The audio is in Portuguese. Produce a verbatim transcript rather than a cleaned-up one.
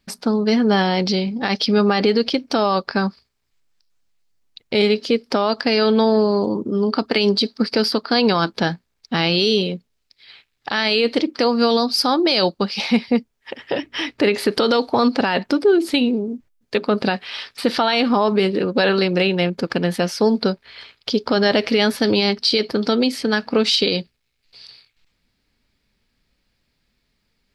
Tão verdade. Aqui meu marido que toca. Ele que toca, eu não nunca aprendi porque eu sou canhota. Aí, aí eu teria que ter um violão só meu, porque teria que ser todo ao contrário, tudo assim, ao contrário. Você falar em hobby, agora eu lembrei, né, tocando nesse assunto, que quando eu era criança minha tia tentou me ensinar crochê.